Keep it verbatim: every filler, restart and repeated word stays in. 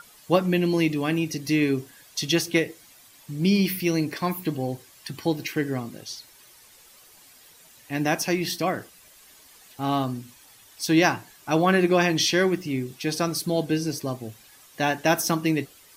What minimally do I need to do to just get me feeling comfortable to pull the trigger on this? And that's how you start. Um, so yeah, I wanted to go ahead and share with you just on the small business level that that's something that